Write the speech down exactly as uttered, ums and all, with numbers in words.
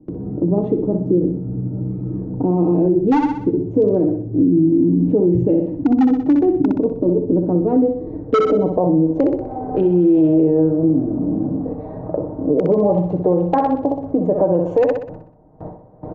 вашей квартиры. Есть целый, целый сет, можно сказать, мы просто вот заказали только наполнитель, и вы можете тоже так же поступить, заказать сет.